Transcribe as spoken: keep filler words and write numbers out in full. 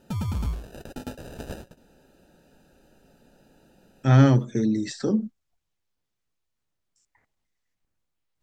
Ah, ok, listo.